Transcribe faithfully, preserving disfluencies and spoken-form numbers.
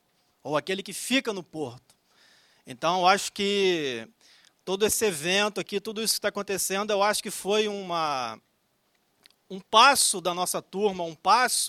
ou aquele que fica no porto. Então, eu acho que todo esse evento aqui, tudo isso que está acontecendo, eu acho que foi uma, um passo da nossa turma, um passo